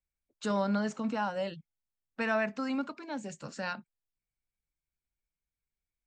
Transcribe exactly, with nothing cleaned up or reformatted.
Yo no desconfiaba de él. Pero a ver, tú dime qué opinas de esto. O sea,